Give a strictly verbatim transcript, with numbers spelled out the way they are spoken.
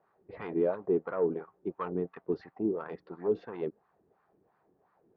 Hija ideal de Braulio, igualmente positiva, estudiosa y empática.